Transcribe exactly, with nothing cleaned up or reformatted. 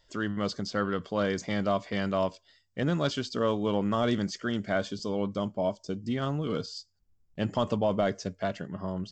three most conservative plays, handoff, handoff, and then let's just throw a little, not even screen pass, just a little dump off to Dion Lewis and punt the ball back to Patrick Mahomes.